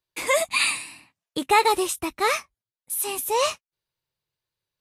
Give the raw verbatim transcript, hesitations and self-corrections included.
いかがでしたか、先生？